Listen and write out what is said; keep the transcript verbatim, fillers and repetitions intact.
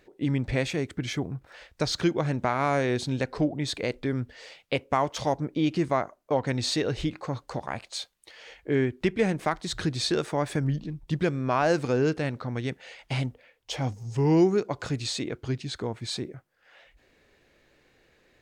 i min Persia-ekspedition, der skriver han bare øh, sådan lakonisk, at, øh, at bagtroppen ikke var organiseret helt kor- korrekt. Øh, det bliver han faktisk kritiseret for af familien. De bliver meget vrede, da han kommer hjem, at han tør våge at kritisere britiske officerer.